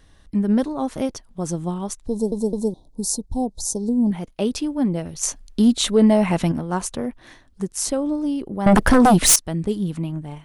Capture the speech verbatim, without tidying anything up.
In the middle of it was a vast pavilion whose superb saloon had eighty windows, each window having a lustre lit solely when the Caliph spent the evening there.